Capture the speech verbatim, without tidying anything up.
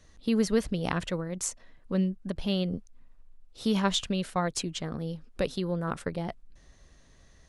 He was with me afterwards. When the pain, he hushed me far too gently, but he will not forget.